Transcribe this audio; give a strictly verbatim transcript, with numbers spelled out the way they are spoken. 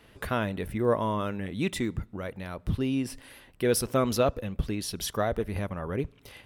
Kind. If you're on YouTube right now, please give us a thumbs up and please subscribe if you haven't already.